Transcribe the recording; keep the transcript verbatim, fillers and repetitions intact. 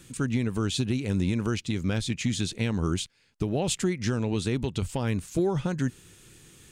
Stanford University and the University of Massachusetts Amherst, the Wall Street Journal was able to find four hundred